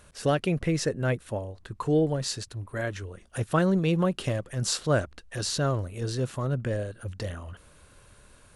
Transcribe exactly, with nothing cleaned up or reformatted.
slacking pace at nightfall to cool my system gradually. I finally made my camp and slept as soundly as if on a bed of down.